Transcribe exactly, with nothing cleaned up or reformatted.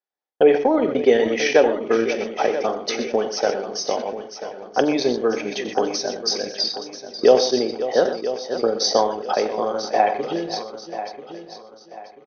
Now before we begin, you should have a version of Python two point seven installed. I'm using version two point seven six. You also need pip for installing Python packages.